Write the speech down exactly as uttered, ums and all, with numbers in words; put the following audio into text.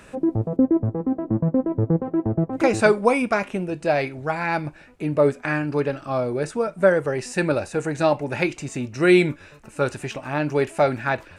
Okay, so way back in the day, RAM in both Android and iOS were very, very similar. So for example, the H T C Dream, the first official Android phone, had